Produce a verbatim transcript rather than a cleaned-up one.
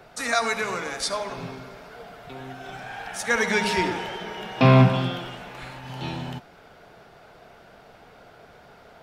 See how we doing this. Hold on. It's got a good key.